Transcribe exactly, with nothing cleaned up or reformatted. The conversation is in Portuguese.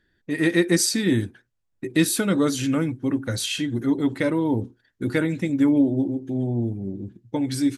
E- e- Esse, esse seu negócio de não impor o castigo, eu, eu quero, eu quero entender o, o, o, como dizer,